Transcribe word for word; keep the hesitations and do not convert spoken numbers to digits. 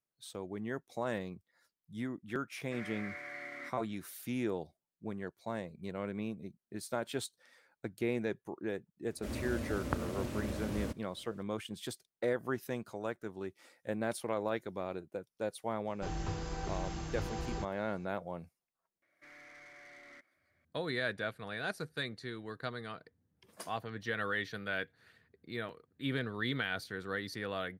So when you're playing, you you're changing how you feel when you're playing. You know what I mean? It, it's not just a game that, that it's a tearjerker or brings in the, you know, certain emotions, just everything collectively. And that's what I like about it. That that's why I want to um, definitely keep my eye on that one. Oh yeah, definitely. And that's the thing too. We're coming on, off of a generation that, you know, even remasters, right? You see a lot of